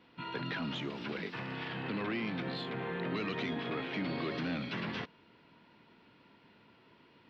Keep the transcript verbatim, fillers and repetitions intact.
that comes your way. The Marines, we're looking for a few good men.